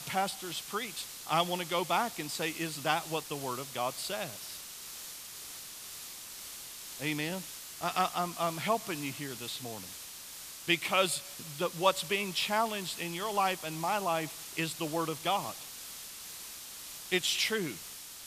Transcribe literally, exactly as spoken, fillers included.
pastors preach, I want to go back and say, is that what the Word of God says? Amen. I, I, I'm, I'm helping you here this morning. Because the, what's being challenged in your life and my life is the Word of God. It's true.